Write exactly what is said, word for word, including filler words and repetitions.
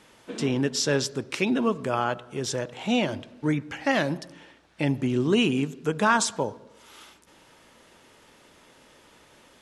It says the kingdom of God is at hand. Repent and believe the gospel.